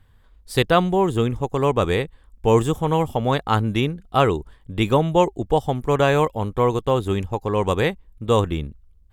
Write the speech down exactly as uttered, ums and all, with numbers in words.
শ্বেতাম্বৰ জৈনসকলৰ বাবে পৰ্যুষণৰ সময় আঠ দিন আৰু দিগম্বৰ উপ-সম্প্ৰদায়ৰ অন্তৰ্গত জৈনসকলৰ বাবে দহ দিন।